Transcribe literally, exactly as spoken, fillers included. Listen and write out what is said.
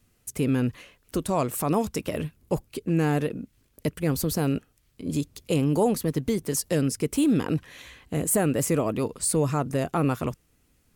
till en totalfanatiker. Och när ett program som sen gick en gång som heter Beatles önsketimmen eh, sändes i radio, så hade Anna-Charlotte